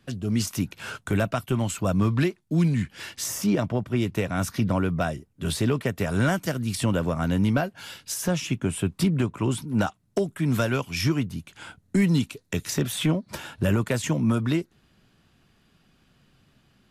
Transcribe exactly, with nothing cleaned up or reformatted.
domestique, que l'appartement soit meublé ou nu. Si un propriétaire inscrit dans le bail de ses locataires l'interdiction d'avoir un animal, sachez que ce type de clause n'a aucune valeur juridique. Unique exception, la location meublée